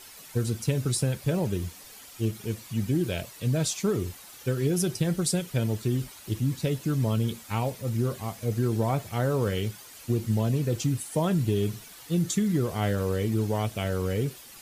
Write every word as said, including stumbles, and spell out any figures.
there's a ten percent penalty if, if you do that. And that's true. There is a ten percent penalty if you take your money out of your of your Roth I R A with money that you funded into your I R A, your Roth I R A,